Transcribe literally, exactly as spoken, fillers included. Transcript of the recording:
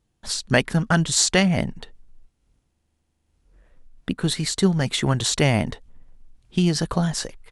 must make them understand. Because he still makes you understand. He is a classic.